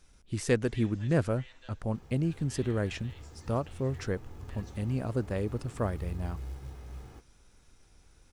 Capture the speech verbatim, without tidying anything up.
He said that he would never, upon any consideration, start for a trip upon any other day but a Friday now.